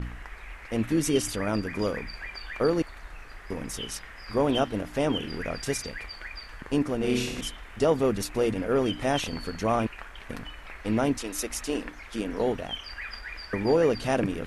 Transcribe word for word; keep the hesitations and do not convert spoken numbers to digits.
Enthusiasts around the globe. Early influences. Growing up in a family with artistic inclinations, Delvaux displayed an early passion for drawing. In nineteen sixteen, he enrolled at the Royal Academy of